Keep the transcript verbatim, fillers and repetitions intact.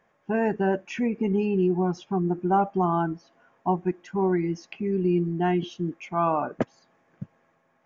Further, Truganini was from the bloodlines of Victoria's Kulin Nation tribes.